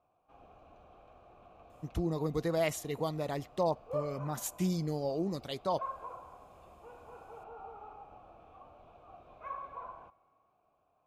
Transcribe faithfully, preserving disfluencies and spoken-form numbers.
uno come poteva essere quando era il top, mastino, uno tra i top.